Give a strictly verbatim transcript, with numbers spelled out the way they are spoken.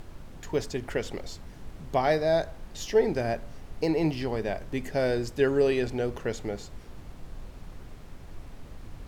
Twisted Christmas. Buy that, stream that, and enjoy that, because there really is no Christmas